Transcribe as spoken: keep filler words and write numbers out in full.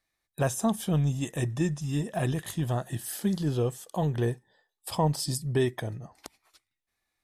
La symphonie est dédiée à l'écrivain et philosophe anglais Francis Bacon.